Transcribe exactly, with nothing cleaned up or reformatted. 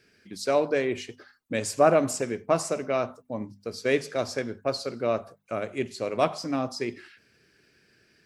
zaudējuši. Mēs varam sevi pasargāt, un tas veids, kā sevi pasargāt, ir caur vakcināciju.